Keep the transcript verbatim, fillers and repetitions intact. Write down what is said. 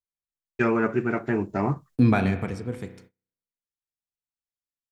Yo hago la primera pregunta, ¿va? Vale, me parece perfecto.